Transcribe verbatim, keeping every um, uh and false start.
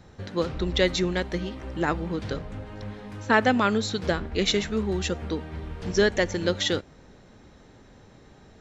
तत्व तुमच्या जीवनातही लागू होतं. साधा माणूस सुद्धा यशस्वी होऊ शकतो जर त्याचं लक्ष